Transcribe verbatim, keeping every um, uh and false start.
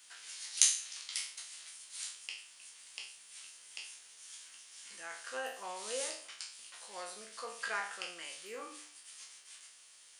Dakle, ovo je Cosmical Crackle Medium.